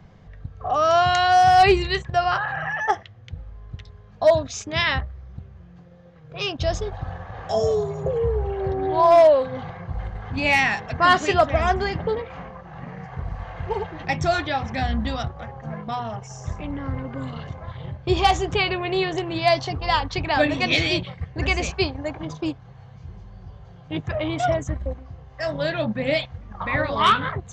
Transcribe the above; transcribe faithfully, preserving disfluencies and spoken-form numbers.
Oh, he's missing the ball. Oh, snap. Dang, Justin. Oh. Whoa. Yeah. Pass to LeBron the equivalent? I told you I was going to do it like a boss. And not a boss. He hesitated when he was in the air. Check it out. Check it out. But look at his feet. Look at his feet. Look at his feet. He, he's hesitating. A little bit. Barely.